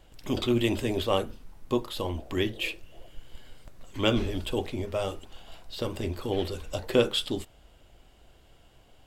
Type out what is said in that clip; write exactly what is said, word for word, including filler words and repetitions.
including things like books on bridge. I remember him talking about something called a, a Kirkstall.